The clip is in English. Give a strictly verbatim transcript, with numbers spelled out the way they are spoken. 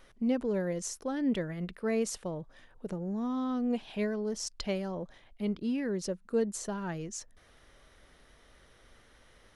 Nibbler is slender and graceful, with a long, hairless tail and ears of good size.